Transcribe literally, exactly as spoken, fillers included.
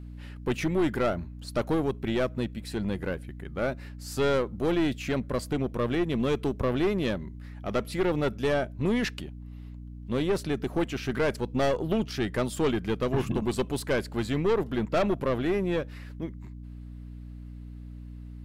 Почему игра с такой вот приятной пиксельной графикой, да, с более чем простым управлением, но это управление адаптировано для мышки. Но если ты хочешь играть вот на лучшей консоли для того, чтобы запускать Quasimorph, блин, там управление, ну,